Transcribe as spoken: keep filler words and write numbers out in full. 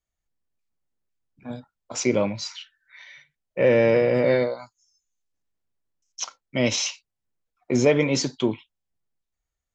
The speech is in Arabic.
آه، أصيلة مصر. آه ماشي. ازاي بنقيس الطول؟